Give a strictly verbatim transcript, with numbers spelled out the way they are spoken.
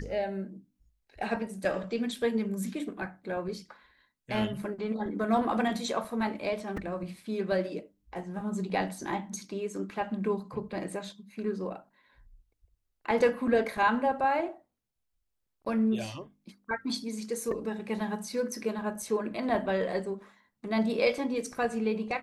ähm, habe jetzt da auch dementsprechend den Musikgeschmack, glaube ich, ja. ähm, von denen man übernommen, aber natürlich auch von meinen Eltern, glaube ich, viel, weil die, also wenn man so die ganzen alten C Ds und Platten durchguckt, dann ist ja schon viel so alter, cooler Kram dabei. Und ja. ich frage mich, wie sich das so über Generation zu Generation ändert, weil also, wenn dann die Eltern, die jetzt quasi Lady Gaga